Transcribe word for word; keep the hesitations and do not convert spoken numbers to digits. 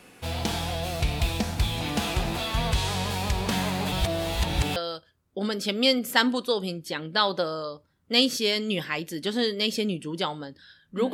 呃，我们前面三部作品讲到的那些女孩子，就是那些女主角们，如果